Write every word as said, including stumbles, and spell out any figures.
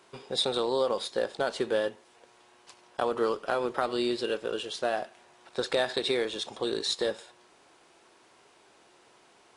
This one's a little stiff, not too bad. I would re I would probably use it if it was just that. But this gasket here is just completely stiff.